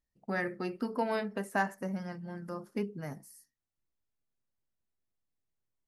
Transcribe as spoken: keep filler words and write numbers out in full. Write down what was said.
Cuerpo. ¿Y tú cómo empezaste en el mundo fitness?